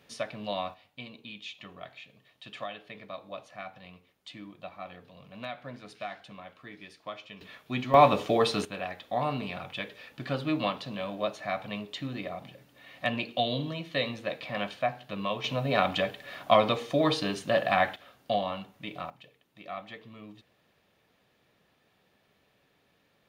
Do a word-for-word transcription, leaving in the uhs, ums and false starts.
second law in each direction to try to think about what's happening to the hot air balloon. And that brings us back to my previous question. We draw the forces that act on the object because we want to know what's happening to the object. And the only things that can affect the motion of the object are the forces that act on the object. The object moves